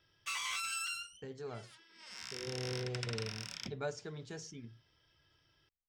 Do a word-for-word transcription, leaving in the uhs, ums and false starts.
Ted Lasso. É, é basicamente assim.